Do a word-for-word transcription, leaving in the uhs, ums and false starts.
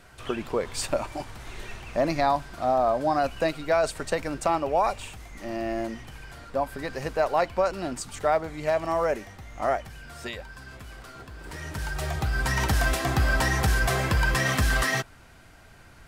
pretty quick. So anyhow, uh, I want to thank you guys for taking the time to watch, and don't forget to hit that like button and subscribe if you haven't already. All right, see ya.